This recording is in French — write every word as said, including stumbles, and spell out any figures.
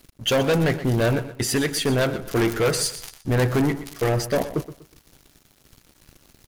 Jordan McMillan est sélectionnable pour l'Écosse, mais n'a connu pour l'instant